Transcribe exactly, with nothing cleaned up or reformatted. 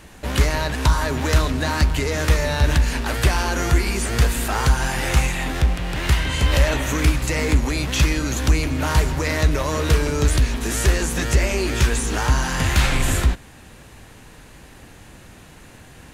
Again, I will not give in. I've got a reason to fight. Every day we choose, we might win or lose. This is the dangerous life.